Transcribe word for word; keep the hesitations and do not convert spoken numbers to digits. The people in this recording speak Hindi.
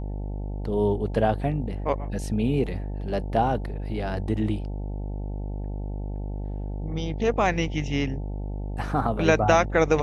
तो उत्तराखंड, ओ, कश्मीर, लद्दाख या दिल्ली? मीठे पानी की झील। हाँ भाई, बाहर। लद्दाख कर दो